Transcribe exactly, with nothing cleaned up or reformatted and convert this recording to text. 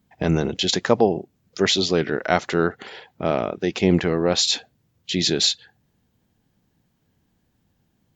And then just a couple verses later, after uh, they came to arrest Jesus,